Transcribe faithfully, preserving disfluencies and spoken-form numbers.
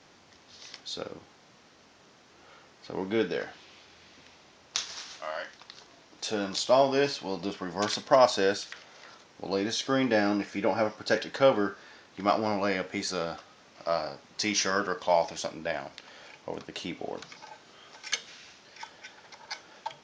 So, so we're good there. Alright. To install this, we'll just reverse the process. We'll lay the screen down. If you don't have a protective cover, you might want to lay a piece of uh, t-shirt or cloth or something down over the keyboard.